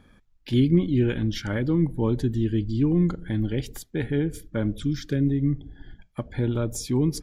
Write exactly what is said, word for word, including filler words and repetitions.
Gegen ihre Entscheidung wollte die Regierung einen Rechtsbehelf beim zuständigen Appellationsgericht